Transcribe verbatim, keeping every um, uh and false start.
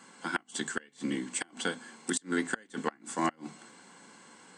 perhaps to create a new chapter, we simply create a blank file